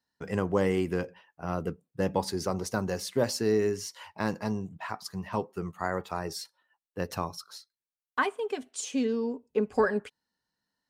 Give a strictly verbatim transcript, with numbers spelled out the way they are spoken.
in a way that uh, the, their bosses understand their stresses and, and perhaps can help them prioritize their tasks? I think of two important